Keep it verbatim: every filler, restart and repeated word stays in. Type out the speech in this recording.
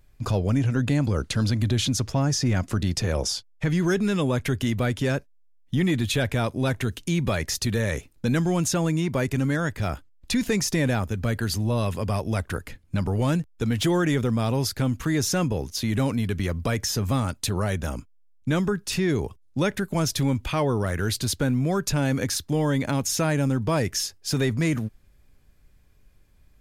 Call one eight hundred gambler. Terms and conditions apply. See app for details. Have you ridden an electric e-bike yet? You need to check out Lectric E-Bikes today, the number one selling e-bike in America. Two things stand out that bikers love about Lectric. Number one, the majority of their models come pre-assembled, so you don't need to be a bike savant to ride them. Number two, Lectric wants to empower riders to spend more time exploring outside on their bikes, so they've made